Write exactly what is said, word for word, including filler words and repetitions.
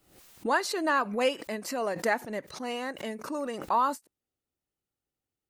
One should not wait until a definite plan, including all